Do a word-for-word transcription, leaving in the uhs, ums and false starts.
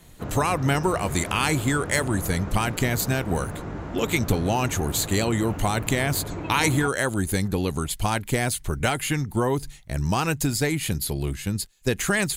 a proud member of the I Hear Everything Podcast Network. Looking to launch or scale your podcast? I Hear Everything delivers podcast production, growth, and monetization solutions that transform